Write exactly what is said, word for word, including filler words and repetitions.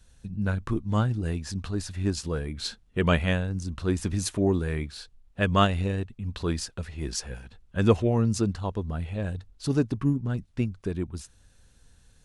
And I put my legs in place of his legs, and my hands in place of his forelegs, and my head in place of his head, and the horns on top of my head, so that the brute might think that it was